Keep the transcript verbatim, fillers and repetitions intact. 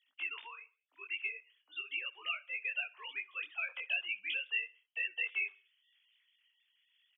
হয় গতিকে যদি আপোনাৰ একেটা ক্ৰমিক সংখ্যাৰ একাধিক বিল আছে তেন্তে সেই